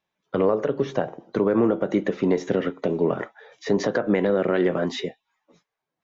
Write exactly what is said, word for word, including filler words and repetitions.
En l'altre costat trobem una petita finestra rectangular, sense cap mena de rellevància.